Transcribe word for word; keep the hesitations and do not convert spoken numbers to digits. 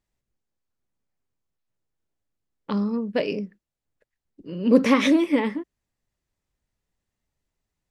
Ờ, vậy một tháng ấy hả?